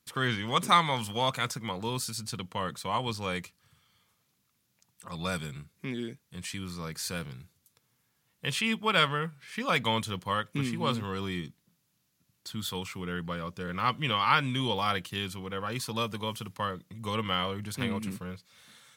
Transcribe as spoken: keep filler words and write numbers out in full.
It's crazy. One time I was walking, I took my little sister to the park, so I was like eleven, yeah. and she was like seven. And she, whatever, she liked going to the park, but mm-hmm. she wasn't really too social with everybody out there. And I, you know, I knew a lot of kids or whatever. I used to love to go up to the park, go to Mallory, just hang mm-hmm. out with your friends.